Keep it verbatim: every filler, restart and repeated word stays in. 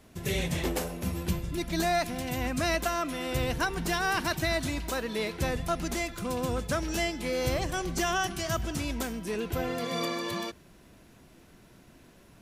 निकले हैं मैदान में हम जहाँ हथेली पर लेकर, अब देखो दम लेंगे हम जाके अपनी मंजिल पर।